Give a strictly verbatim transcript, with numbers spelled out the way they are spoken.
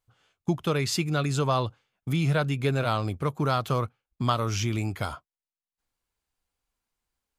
ku ktorej signalizoval výhrady generálny prokurátor Maroš Žilinka.